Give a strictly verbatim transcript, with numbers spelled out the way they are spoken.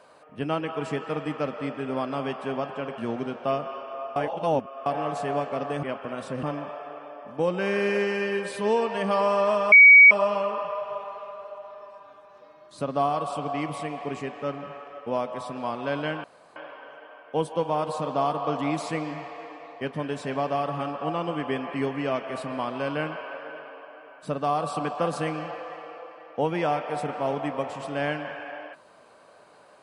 ਜਿਨ੍ਹਾਂ ਨੇ ਕੁਰੂਕਸ਼ੇਤਰ ਦੀ ਧਰਤੀ ਤੇ ਦੀਵਾਨਾਂ ਵਿੱਚ ਵੱਧ ਚੜ੍ਹ ਕੇ ਯੋਗ ਦਿੱਤਾ, ਪਿਆਰ ਨਾਲ ਸੇਵਾ ਕਰਦੇ ਹੋਏ ਆਪਣਾ ਸਹਿਨ ਬੋਲੇ ਸੋ ਨਿਹਾਲ। ਸਰਦਾਰ ਸੁਖਦੀਪ ਸਿੰਘ ਕੁਰੂਕਸ਼ੇਤਰ ਉਹ ਆ ਕੇ ਸਨਮਾਨ ਲੈ ਲੈਣ। ਉਸ ਤੋਂ ਬਾਅਦ ਸਰਦਾਰ ਬਲਜੀਤ ਸਿੰਘ ਇੱਥੋਂ ਦੇ ਸੇਵਾਦਾਰ ਹਨ, ਉਹਨਾਂ ਨੂੰ ਵੀ ਬੇਨਤੀ ਉਹ ਵੀ ਆ ਕੇ ਸਨਮਾਨ ਲੈ ਲੈਣ। ਸਰਦਾਰ ਸਮਿੱਤਰ ਸਿੰਘ ਉਹ ਵੀ ਆ ਕੇ ਸਿਰਪਾਊ ਦੀ ਬਖਸ਼ਿਸ਼ ਲੈਣ।